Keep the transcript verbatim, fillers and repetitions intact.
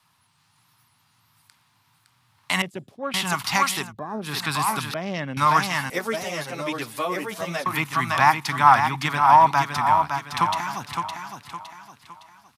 And it's a portion it's of a text portion that bothers us because it's the ban. In other words, everything is going to be devoted from that victory back to God. You'll give it all back to God. Totality. Totality. Totality.